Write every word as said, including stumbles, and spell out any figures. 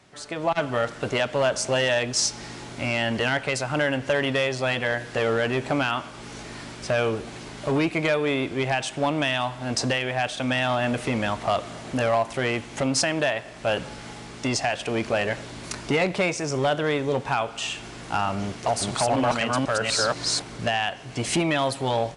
Give live birth, put the epaulets, lay eggs, and in our case one hundred thirty days later they were ready to come out. So a week ago we, we hatched one male, and today we hatched a male and a female pup. They were all three from the same day, but these hatched a week later. The egg case is a leathery little pouch, um, also called a mermaid's purse, that the females will